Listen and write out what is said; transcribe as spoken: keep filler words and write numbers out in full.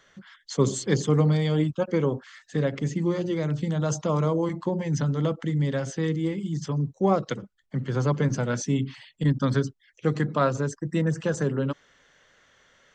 Sos- es solo media horita, pero ¿será que sí voy a llegar al final? Hasta ahora voy comenzando la primera serie y son cuatro. Empiezas a pensar así. Y entonces lo que pasa es que tienes que hacerlo en